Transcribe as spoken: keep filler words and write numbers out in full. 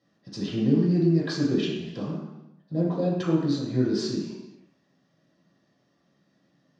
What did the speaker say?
It's a humiliating exhibition, he thought, and I'm glad Torp isn't here to see.